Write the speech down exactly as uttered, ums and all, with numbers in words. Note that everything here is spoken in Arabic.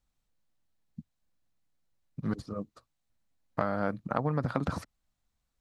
بالظبط. فأول ما دخلت